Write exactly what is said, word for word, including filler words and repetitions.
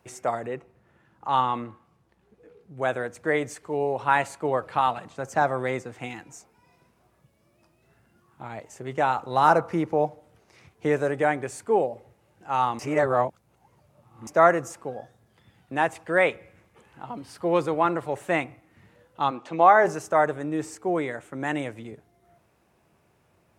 started, um, whether it's grade school, high school, or college. Let's have a raise of hands. All right, so we got a lot of people here that are going to school. Um, started school, and that's great. Um, school is a wonderful thing. Um, tomorrow is the start of a new school year for many of you.